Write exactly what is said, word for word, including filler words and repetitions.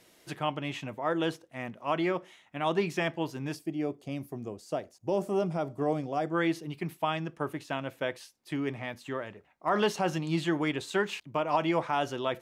It's a combination of Artlist and audio, and all the examples in this video came from those sites. Both of them have growing libraries, and you can find the perfect sound effects to enhance your edit. Artlist has an easier way to search, but audio has a lifetime